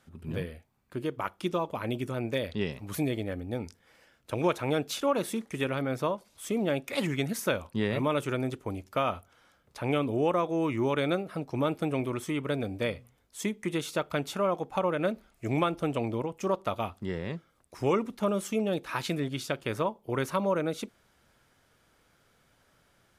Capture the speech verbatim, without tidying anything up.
네. 그게 맞기도 하고 아니기도 한데 예. 무슨 얘기냐면은 정부가 작년 칠월에 수입 규제를 하면서 수입량이 꽤 줄긴 했어요. 예. 얼마나 줄였는지 보니까 작년 오월하고 유월에는 한 구만 톤 정도를 수입을 했는데 수입 규제 시작한 칠월하고 팔월에는 육만 톤 정도로 줄었다가 예. 구월부터는 수입량이 다시 늘기 시작해서 올해 삼월에는 십